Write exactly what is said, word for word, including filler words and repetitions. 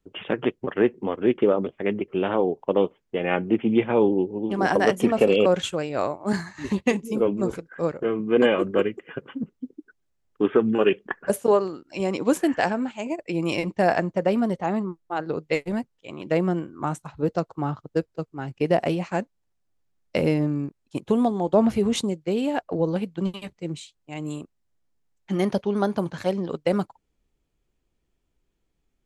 انت شكلك مريت مريتي بقى بالحاجات دي كلها وخلاص، يعني عديتي بيها و- يعني انا وخلصتي قديمة في الكار الخناقات. شوية، اه. قديمة رب- في الكار. ربنا يقدرك ويصبرك. بس وال يعني بص، انت اهم حاجة، يعني انت انت دايما اتعامل مع اللي قدامك، يعني دايما مع صاحبتك، مع خطيبتك، مع كده اي حد. أم، يعني طول ما الموضوع ما فيهوش ندية، والله الدنيا بتمشي يعني. ان انت طول ما انت متخيل ان اللي قدامك